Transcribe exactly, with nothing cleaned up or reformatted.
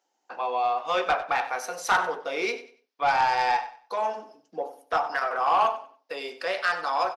màu hơi bạc bạc và xanh xanh một tí, và có một tập nào đó thì cái anh đó